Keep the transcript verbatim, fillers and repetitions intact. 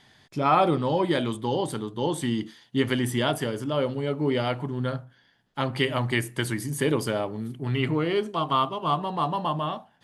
Claro, no, y a los dos, a los dos, y, y en felicidad, si a veces la veo muy agobiada con una, aunque, aunque te soy sincero, o sea, un, un hijo es mamá, mamá, mamá, mamá, mamá,